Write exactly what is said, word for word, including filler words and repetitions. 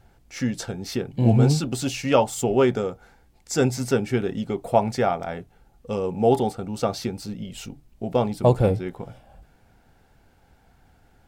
去呈现，嗯、我们是不是需要所谓的政治正确的一个框架来，呃，某种程度上限制艺术？我不知道你怎么看这一块。Okay.